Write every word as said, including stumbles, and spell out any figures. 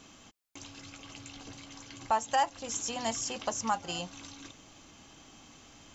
поставь кристина си посмотри